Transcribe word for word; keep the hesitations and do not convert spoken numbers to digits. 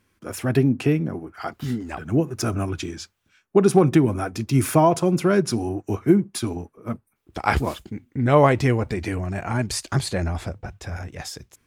a threading king? Or, I no. don't know what the terminology is. What does one do on that? Did you fart on threads or, or hoot or uh, I have no idea what they do on it. I'm st- I'm staying off it, but uh, yes, it's